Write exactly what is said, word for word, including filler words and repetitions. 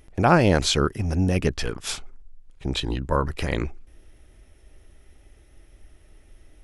And I answer in the negative," continued Barbicane.